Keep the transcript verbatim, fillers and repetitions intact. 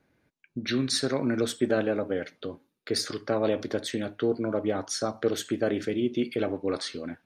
Giunsero nell'ospedale all'aperto, che sfruttava le abitazioni attorno la piazza per ospitare i feriti e la popolazione.